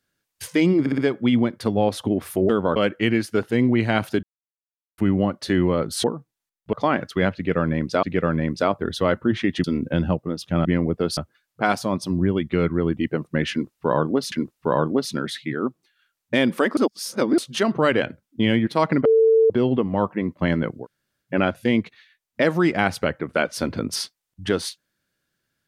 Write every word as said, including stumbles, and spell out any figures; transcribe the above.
thing that we went to law school for, but it is the thing we have to do if we want to uh, serve clients. We have to get our names out to get our names out there. So I appreciate you and, and helping us kind of being with us, uh, pass on some really good, really deep information for our listen for our listeners here. And frankly, let's, let's jump right in. You know, you're talking about build a marketing plan that works. And I think every aspect of that sentence just